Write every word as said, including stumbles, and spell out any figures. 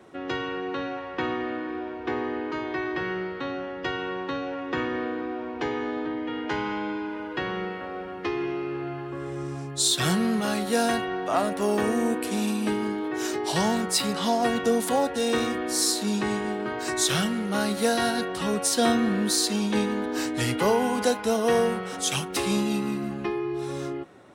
想買一把寶劍，可切開妒火的線，想買一套針線，彌補得到昨天。